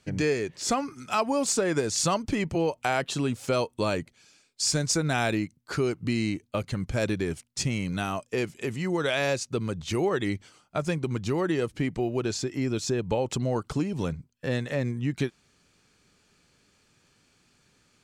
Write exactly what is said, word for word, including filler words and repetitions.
He did. Some I will say this. Some people actually felt like Cincinnati could be a competitive team. Now, if if you were to ask the majority, I think the majority of people would have either said Baltimore or Cleveland. And and you could